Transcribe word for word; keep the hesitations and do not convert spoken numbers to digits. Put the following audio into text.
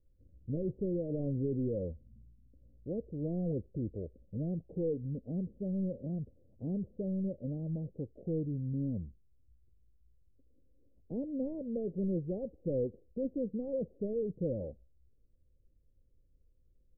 They say that on video. What's wrong with people? And I'm quoting, I'm saying it, I'm, I'm saying it, and I'm also quoting them. I'm not making this up, folks. This is not a fairy tale.